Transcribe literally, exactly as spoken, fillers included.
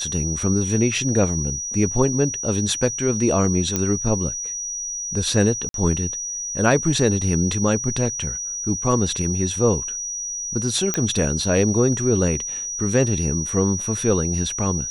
requesting from the Venetian government the appointment of Inspector of the Armies of the Republic. The Senate appointed, and I presented him to my protector, who promised him his vote. But the circumstance I am going to relate prevented him from fulfilling his promise.